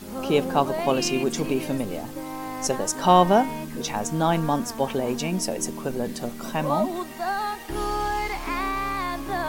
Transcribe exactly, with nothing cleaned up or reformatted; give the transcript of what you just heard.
key of Cava quality, which will be familiar. So there's Cava, which has nine months bottle aging, so it's equivalent to a Crémant.